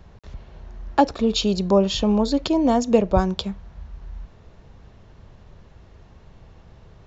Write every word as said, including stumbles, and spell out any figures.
отключить больше музыки на сбербанке